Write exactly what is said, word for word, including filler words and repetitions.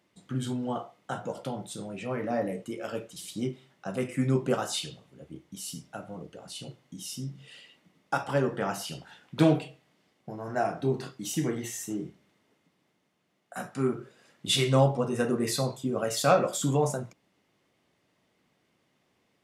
plus ou moins importante selon les gens, et là elle a été rectifiée avec une opération. Vous l'avez ici avant l'opération, ici après l'opération. Donc on en a d'autres ici, vous voyez, c'est un peu gênant pour des adolescents qui auraient ça. Alors souvent ça ne